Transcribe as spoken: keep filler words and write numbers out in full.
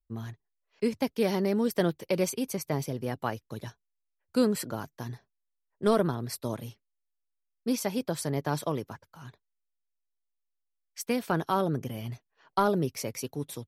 maan. Yhtäkkiä hän ei muistanut edes itsestäänselviä paikkoja. Kungsgatan, Norrmalmstorg. Missä hitossa ne taas olivatkaan? Stefan Almgren, Almikseksi kutsuttu,